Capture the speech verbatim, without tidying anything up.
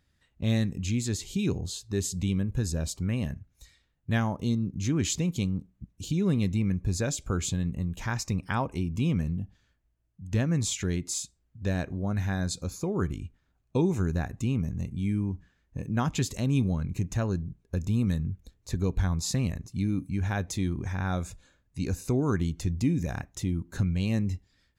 And Jesus heals this demon-possessed man. Now, in Jewish thinking, healing a demon-possessed person and casting out a demon demonstrates that one has authority over that demon, that you, not just anyone could tell a, a demon to go pound sand. You, you had to have the authority to do that, to command